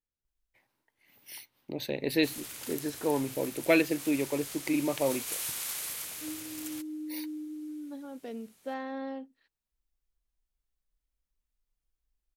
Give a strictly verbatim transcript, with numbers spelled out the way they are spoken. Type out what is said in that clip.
No sé, ese es, ese es como mi favorito. ¿Cuál es el tuyo? ¿Cuál es tu clima favorito? Mm, déjame pensar.